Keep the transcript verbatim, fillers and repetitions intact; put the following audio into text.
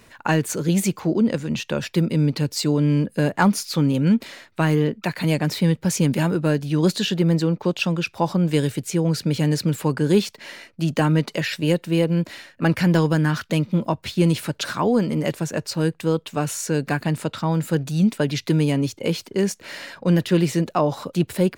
als Risiko unerwünschter Stimmimitationen äh, ernst zu nehmen, weil da kann ja ganz viel mit passieren. Wir haben über die juristische Dimension kurz schon gesprochen, Verifizierungsmechanismen vor Gericht, die damit erschwert werden. Man kann darüber nachdenken, ob hier nicht Vertrauen in etwas erzeugt wird, was äh, gar kein Vertrauen verdient, weil die Stimme ja nicht echt ist. Und natürlich sind auch Deepfake